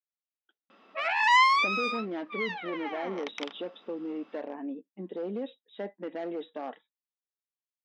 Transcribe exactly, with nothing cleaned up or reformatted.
També guanyà tretze medalles als Jocs del Mediterrani, entre elles set medalles d'or.